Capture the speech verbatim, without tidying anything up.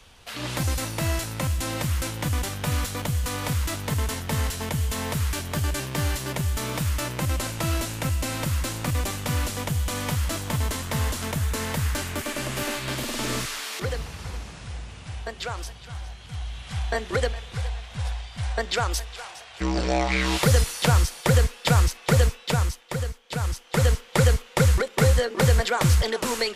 And drums and rhythm and drums rhythm drums rhythm drums rhythm drums rhythm drums rhythm rhythm rhythm rhythm rhythm and drums and the booming